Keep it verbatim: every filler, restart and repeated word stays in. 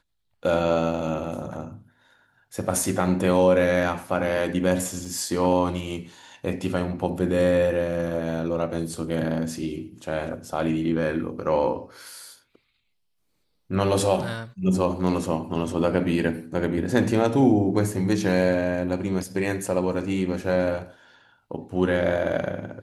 eh, se passi tante ore a fare diverse sessioni e ti fai un po' vedere, allora penso che sì, cioè sali di livello, però non lo so, Eh, non lo so, non lo so, non lo so, da capire, da capire. Senti, ma tu questa invece è la prima esperienza lavorativa, cioè, oppure